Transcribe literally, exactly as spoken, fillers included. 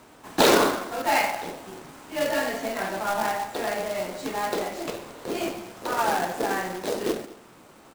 对不对？第二段的前两个八拍，再来一遍，去拉起来，一、二、三、四。